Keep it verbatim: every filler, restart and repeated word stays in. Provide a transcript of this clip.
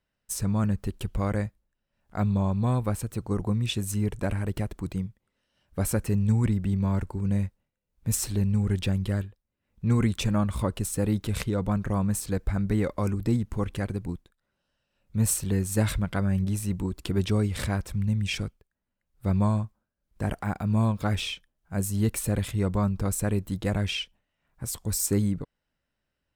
سمان تکه پاره، اما ما وسط گرگومیش زیر در حرکت بودیم، وسط نوری بیمارگونه مثل نور جنگل، نوری چنان خاکستری که خیابان را مثل پنبه آلوده‌ای پر کرده بود، مثل زخم غم‌انگیزی بود که به جایی ختم نمی‌شد و ما در اعماقش از یک سر خیابان تا سر دیگرش از قصه‌ای